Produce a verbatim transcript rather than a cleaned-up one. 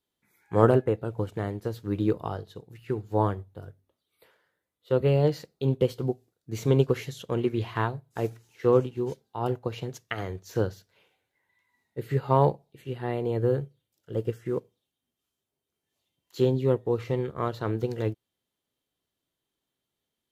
model paper question answers video also if you want that. So okay guys, in textbook this many questions only we have. I showed you all questions answers. If you have if you have any other, like if you change your portion or something like